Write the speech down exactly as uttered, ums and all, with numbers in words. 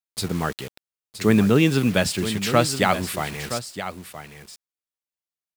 to the market. Join the millions of investors who trust Yahoo Finance.